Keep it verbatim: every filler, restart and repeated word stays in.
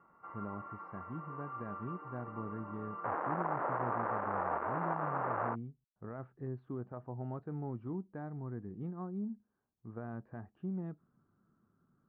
اطلاعات صحیح و دقیق درباره اصول اعتقادی و باورهای ایمان بهایی، رفع سوء تفاهمات موجود در مورد این آیین و تحکیم